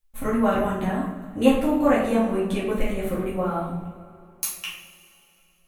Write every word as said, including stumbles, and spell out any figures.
Bũrũri wa Rwanda nĩatongoragia mũingĩ gũtheria bũrũri wao.